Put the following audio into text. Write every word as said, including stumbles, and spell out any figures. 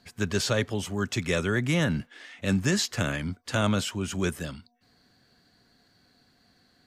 the disciples were together again, and this time Thomas was with them.